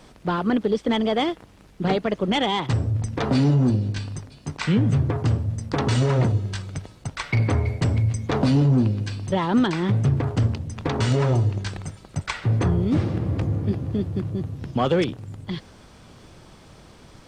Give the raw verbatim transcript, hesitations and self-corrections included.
బామ్మని పిలుస్తున్నాను కదా, భయపడకున్నారా? రామ్మా. మాధవి,